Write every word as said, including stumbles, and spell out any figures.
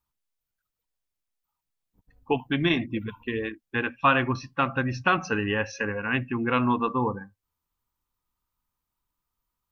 Complimenti perché per fare così tanta distanza devi essere veramente un gran nuotatore.